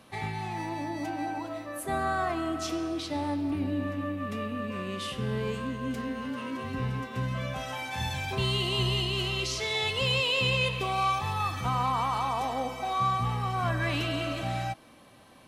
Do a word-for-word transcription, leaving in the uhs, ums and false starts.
在青山绿水，你是一朵好花蕊。